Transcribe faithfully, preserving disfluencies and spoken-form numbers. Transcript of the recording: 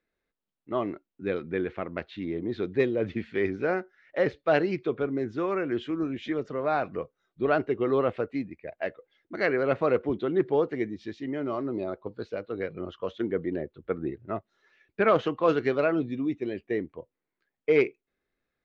Non del delle farmacie, il ministro della difesa è sparito per mezz'ora e nessuno riusciva a trovarlo durante quell'ora fatidica. Ecco, magari verrà fuori appunto il nipote che dice: "Sì, mio nonno mi ha confessato che era nascosto in gabinetto", per dire, no, però son cose che verranno diluite nel tempo e